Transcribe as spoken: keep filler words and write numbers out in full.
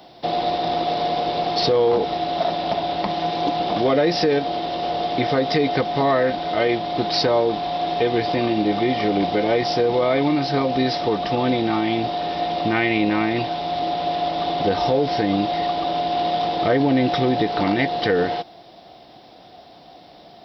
So what I said, if I take apart, I could sell everything individually, but I said, well, I want to sell this for twenty-nine ninety-nine, the whole thing. I want to include the connector.